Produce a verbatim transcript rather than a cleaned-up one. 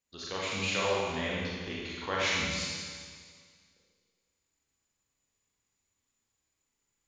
discussion show named Big Questions.